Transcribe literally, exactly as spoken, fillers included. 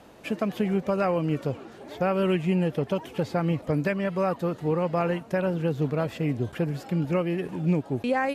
Czy tam coś wypadało mi to, sprawy rodzinne, to to czasami pandemia była, to choroba, ale teraz już zubra się idą. Przede wszystkim zdrowie wnuków. Ja